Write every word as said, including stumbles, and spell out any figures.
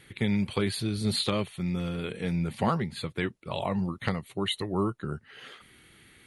chicken places and stuff, and the and the farming stuff, they a lot of them were kind of forced to work, or